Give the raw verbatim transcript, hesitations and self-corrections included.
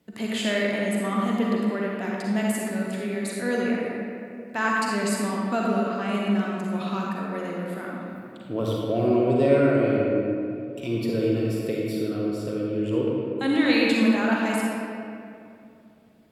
The picture and his mom had been deported back to Mexico three years earlier, back to their small pueblo high in the mountains of Oaxaca, where they were from. I was born over there and came to the United States when I was seven years old. Underage and without a high school